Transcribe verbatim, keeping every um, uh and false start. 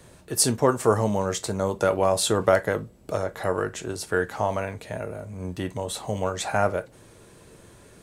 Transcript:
It's important for homeowners to note that while sewer backup uh, coverage is very common in Canada, and indeed most homeowners have it,